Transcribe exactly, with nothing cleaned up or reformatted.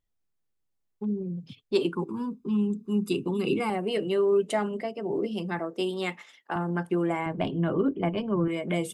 Ừ. Chị cũng ừm, chị cũng nghĩ là ví dụ như trong cái cái buổi hẹn hò đầu tiên nha, ờ, mặc dù là bạn nữ là cái người đề